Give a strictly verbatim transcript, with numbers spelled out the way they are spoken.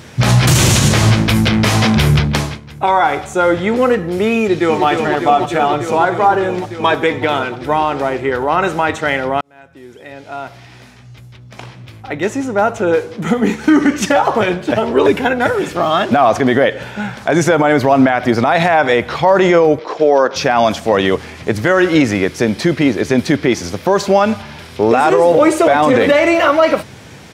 All right, so you wanted me to do a My Trainer Bob challenge, so I brought in my big gun, Ron, right here. Ron is my trainer, Ron Matthews, and uh, I guess he's about to put me through a challenge. I'm really kind of nervous, Ron. No, it's gonna be great. As you said, my name is Ron Matthews, and I have a cardio core challenge for you. It's very easy. It's in two pieces. It's in two pieces. The first one, lateral bounding. Is his voice so intimidating? I'm like a